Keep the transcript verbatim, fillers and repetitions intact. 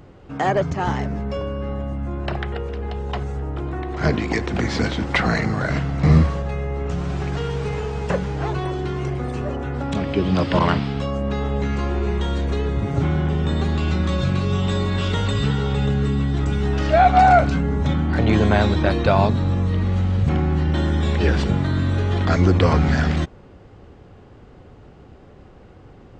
at a time. How'd you get to be such a train wreck, hmm? Not good enough on him. Are you the man with that dog? Yes, I'm the dog man.